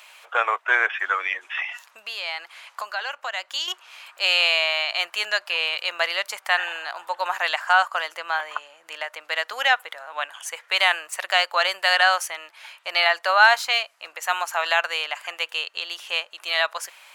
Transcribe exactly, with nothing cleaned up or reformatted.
Están ustedes y la audiencia. Bien, con calor por aquí, eh, entiendo que en Bariloche están un poco más relajados con el tema de, de la temperatura, pero bueno, se esperan cerca de cuarenta grados en, en el Alto Valle. Empezamos a hablar de la gente que elige y tiene la posibilidad